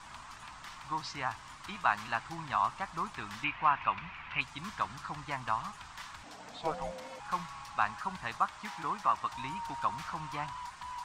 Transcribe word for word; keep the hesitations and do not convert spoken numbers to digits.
Gosia, ý bạn là thu nhỏ các đối tượng đi qua cổng hay chính cổng không gian đó? Không, bạn không thể bắt chước lối vào vật lý của cổng không gian.